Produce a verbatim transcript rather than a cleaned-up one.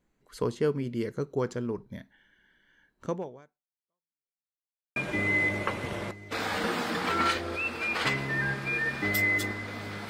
โซเชียลมีเดียก็กลัวจะหลุดเนี่ยเขาบอกว่า